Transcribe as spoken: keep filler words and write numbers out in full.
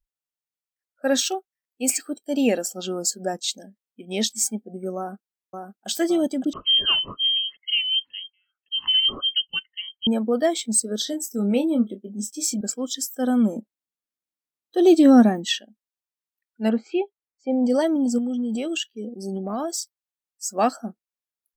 Хорошо, если хоть карьера сложилась удачно, и внешность не подвела. А что делать обычно, не обладающим в совершенстве умением преподнести себя с лучшей стороны? То ли дело раньше. На Руси всеми делами незамужней девушки занималась сваха.